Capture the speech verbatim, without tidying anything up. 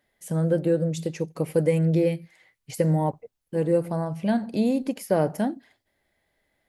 Sana da diyordum işte çok kafa dengi, işte muhabbet sarıyor falan filan. İyiydik zaten.